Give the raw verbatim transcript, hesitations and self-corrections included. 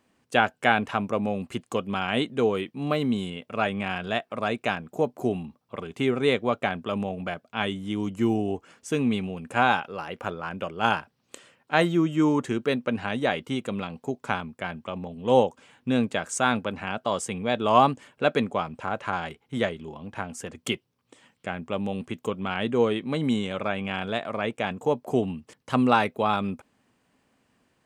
จากการทำประมงผิดกฎหมายโดยไม่มีรายงานและไร้การควบคุมหรือที่เรียกว่าการประมงแบบ ไอ ยู ยู ซึ่งมีมูลค่าหลายพันล้านดอลลาร์ ไอ ยู ยู ถือเป็นปัญหาใหญ่ที่กำลังคุกคามการประมงโลกเนื่องจากสร้างปัญหาต่อสิ่งแวดล้อมและเป็นความท้าทายใหญ่หลวงทางเศรษฐกิจการประมงผิดกฎหมายโดยไม่มีรายงานและไร้การควบคุมทำลายความ